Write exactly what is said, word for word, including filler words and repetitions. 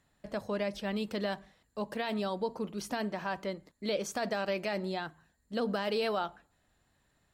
خۆراکیانی کە لە ئۆکرانیا و بۆ کوردستان دەهاتن لە ئێستادا ڕێگانیە لەو بارەیەوە